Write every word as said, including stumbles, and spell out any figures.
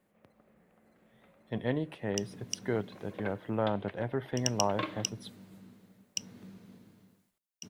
In any case, it's good that you have learned that everything in life has its